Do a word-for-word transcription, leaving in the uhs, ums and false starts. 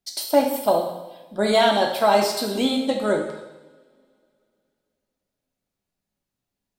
Faithful, Brianna tries to lead the group.